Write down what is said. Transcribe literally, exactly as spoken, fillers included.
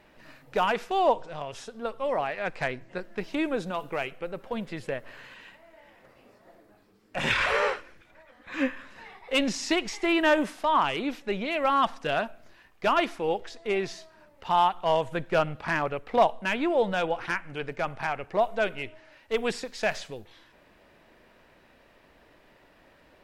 Guy Fawkes. Oh, look, all right, okay. The, the humour's not great, but the point is there. In sixteen oh five, the year after, Guy Fawkes is part of the Gunpowder Plot. Now, you all know what happened with the Gunpowder Plot, don't you? It was successful.